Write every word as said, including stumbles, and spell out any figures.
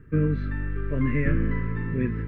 wheels on here with